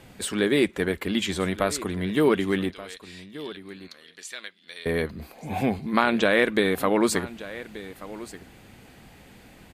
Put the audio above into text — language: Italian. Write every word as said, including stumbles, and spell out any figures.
sulle vette, perché lì ci sono i pascoli migliori, quelli dove il bestiame eh, mangia erbe favolose.